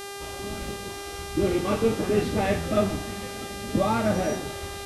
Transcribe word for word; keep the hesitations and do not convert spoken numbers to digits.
जो हिमाचल प्रदेश का एकदम द्वार है,